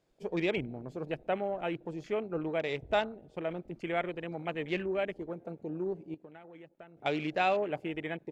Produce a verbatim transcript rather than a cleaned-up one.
Hoy día mismo, nosotros ya estamos a disposición, los lugares están, solamente en Chile Barrio tenemos más de diez lugares que cuentan con luz y con agua y ya están habilitados. La fiesta itinerante